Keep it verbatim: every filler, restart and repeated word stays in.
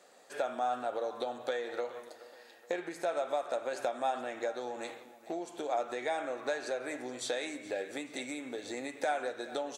Questa manna pro Don Pedro, er bi stata fatta questa manna in Gadoni, custo a decanor dai arrivo in Saida e venti chimbes in Italia de Don